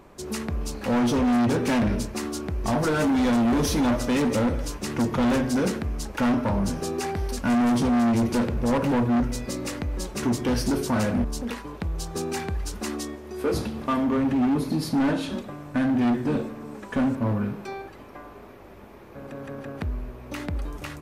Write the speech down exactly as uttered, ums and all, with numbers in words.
also need a candle. After that we are using a paper to collect the compound, and also we need the water bottle to test the fire. First I am going to use this match and get the gunpowder.